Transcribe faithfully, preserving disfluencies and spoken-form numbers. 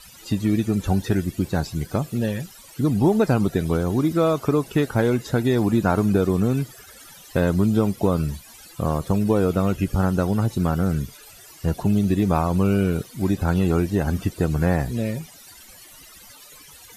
지지율이 좀 정체를 빚고 있지 않습니까? 네. 이건 무언가 잘못된 거예요. 우리가 그렇게 가열차게 우리 나름대로는 문정권, 어, 정부와 여당을 비판한다고는 하지만은 네, 국민들이 마음을 우리 당에 열지 않기 때문에 네.